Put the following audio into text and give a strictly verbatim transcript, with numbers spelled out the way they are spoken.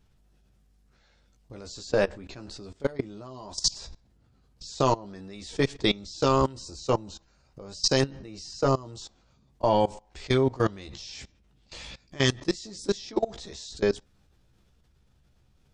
Well, as I said, we come to the very last psalm in these fifteen psalms, the Songs of Ascent, these psalms of pilgrimage. And this is the shortest. There's